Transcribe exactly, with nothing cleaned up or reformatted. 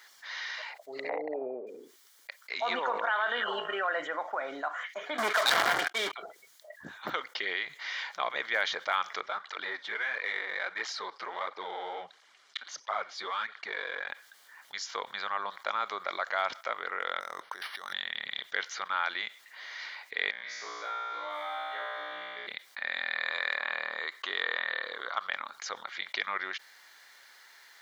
Eh, o io... mi compravano i libri o leggevo quello e mi compravano i libri. Ok, no, a me piace tanto tanto leggere e adesso ho trovato spazio anche, mi, sto, mi sono allontanato dalla carta per questioni personali e mi sto dando a eh, che a me non, insomma, finché non riuscivo